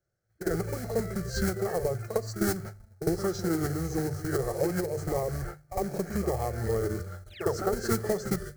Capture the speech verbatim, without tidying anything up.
eine unkomplizierte, aber trotzdem professionelle Lösung für Ihre Audioaufnahmen am Computer haben wollen. Das Ganze kostet